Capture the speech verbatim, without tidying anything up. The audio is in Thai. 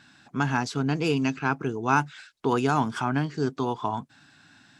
มหาชนนั่นเองนะครับหรือว่าตัวย่อของเขานั่นคือตัวของ